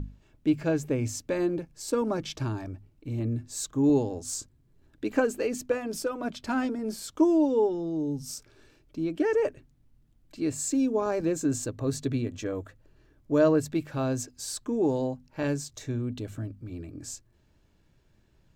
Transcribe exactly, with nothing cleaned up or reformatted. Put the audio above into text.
Because they spend so much time in schools. Because they spend so much time in schools. Do you get it? Do you see why this is supposed to be a joke? Well, it's because school has two different meanings.